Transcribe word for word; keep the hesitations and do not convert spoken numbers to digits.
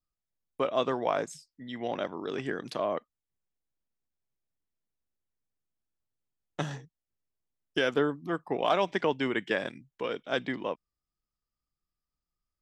but otherwise you won't ever really hear him talk. Yeah, they're they're cool. I don't think I'll do it again, but I do love